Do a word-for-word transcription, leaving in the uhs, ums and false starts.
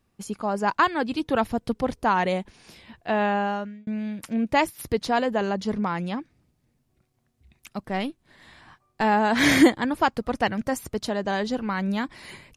cosa. Hanno addirittura fatto portare uh, un test speciale dalla Germania, ok? Uh, hanno fatto portare un test speciale dalla Germania